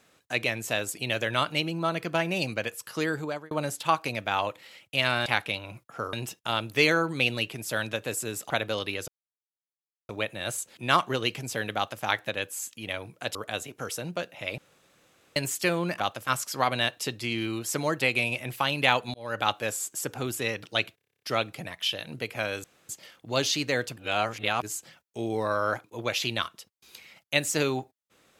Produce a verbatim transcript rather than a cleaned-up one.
again says, you know, they're not naming Monica by name, but it's clear who everyone is talking about and attacking her. And um, they're mainly concerned that this is credibility as a witness, not really concerned about the fact that it's, you know, a, as a person, but hey. And Stone about the asks Robinette to do some more digging and find out more about this supposed, like, drug connection, because was she there to or was she not? And so